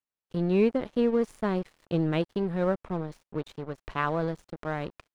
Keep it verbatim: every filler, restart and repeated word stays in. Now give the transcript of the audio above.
He knew that he was safe in making her a promise which he was powerless to break.